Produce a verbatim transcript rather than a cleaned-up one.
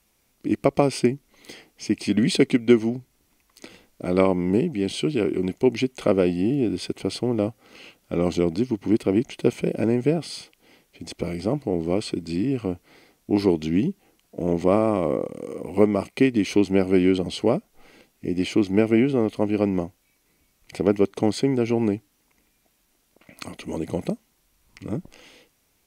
et pas passer. C'est que lui s'occupe de vous. Alors, mais bien sûr, il y a, on n'est pas obligé de travailler de cette façon-là. Alors, je leur dis, vous pouvez travailler tout à fait à l'inverse. J'ai dit, par exemple, on va se dire, aujourd'hui, on va euh, remarquer des choses merveilleuses en soi et des choses merveilleuses dans notre environnement. Ça va être votre consigne de la journée. Alors, tout le monde est content. Hein?